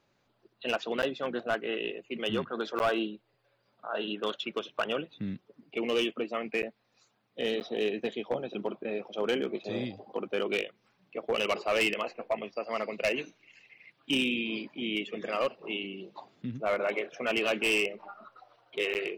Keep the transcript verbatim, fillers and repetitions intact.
en la segunda división, que es la que firmé yo, mm. creo que solo hay, hay dos chicos españoles, mm. que uno de ellos precisamente es, es de Gijón, es el portero, José Aurelio, que es sí. el portero que, que juega en el Barça B y demás, que jugamos esta semana contra ellos, y, y su entrenador. Y mm. la verdad que es una liga que, que